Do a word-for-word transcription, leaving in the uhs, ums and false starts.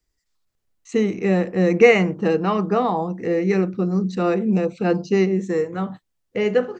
Sì, eh, eh, Ghent, no? Gand, eh, io lo pronuncio in francese, no? E dopo